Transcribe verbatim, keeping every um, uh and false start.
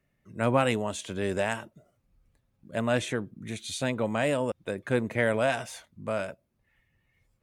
Nobody wants to do that unless you're just a single male that couldn't care less. But